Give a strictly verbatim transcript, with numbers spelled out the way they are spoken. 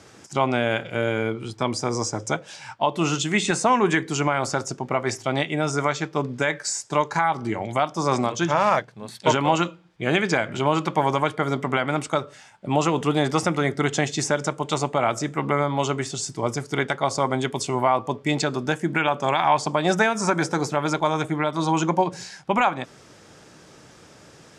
strony, yy, że tam serce za serce. Otóż rzeczywiście są ludzie, którzy mają serce po prawej stronie i nazywa się to dekstrokardią. Warto zaznaczyć, no tak, no że może... Ja nie wiedziałem, że może to powodować pewne problemy, na przykład może utrudniać dostęp do niektórych części serca podczas operacji. Problemem może być też sytuacja, w której taka osoba będzie potrzebowała podpięcia do defibrylatora, a osoba nie zdająca sobie z tego sprawy zakłada defibrylator, założy go po, poprawnie.